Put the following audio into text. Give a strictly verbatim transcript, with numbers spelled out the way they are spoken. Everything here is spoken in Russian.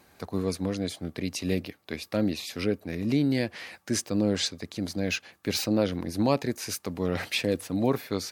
такую возможность внутри телеги. То есть там есть сюжетная линия, ты становишься таким, знаешь, персонажем из «Матрицы», с тобой общается Морфеус,